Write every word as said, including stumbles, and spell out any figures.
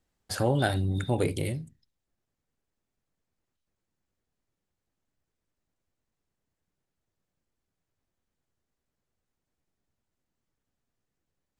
Số là công việc vậy á.